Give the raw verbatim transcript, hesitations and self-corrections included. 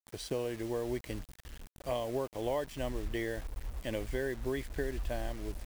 facility to where we can uh, work a large number of deer in a very brief period of time with